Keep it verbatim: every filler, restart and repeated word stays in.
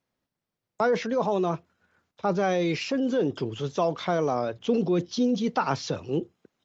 八月十六号呢，他在深圳主持召开了中国经济大省